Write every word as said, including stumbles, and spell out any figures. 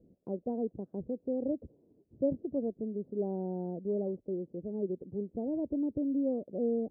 hautagaitza jasotze horrek zer suposatzen duzula duela uste duzu? Esan nahi dut, bultzada bat ematen dio e,